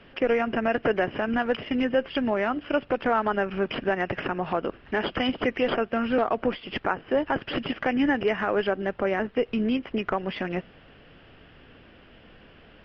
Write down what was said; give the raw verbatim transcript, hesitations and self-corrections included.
Kierująca Mercedesem, nawet się nie zatrzymując, rozpoczęła manewr wyprzedzania tych samochodów. Na szczęście piesza zdążyła opuścić pasy, a z przeciwka nie nadjechały żadne pojazdy i nic nikomu się nie stało.